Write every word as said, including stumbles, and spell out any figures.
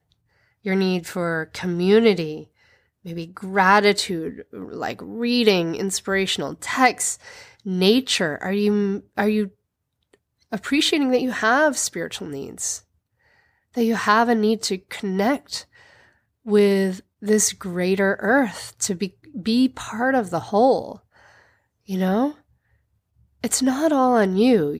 your need for community, maybe gratitude, like reading, inspirational texts, nature. Are you, are you appreciating that you have spiritual needs, that you have a need to connect with this greater earth, to be, be part of the whole, you know? It's not all on you.